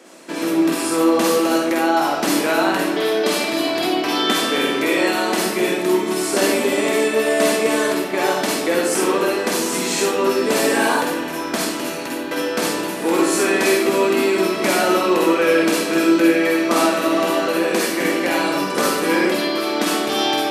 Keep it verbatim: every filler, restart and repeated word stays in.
Tu sola capirai, perché anche tu sei neve bianca che al sole si scioglierà, forse con il calore delle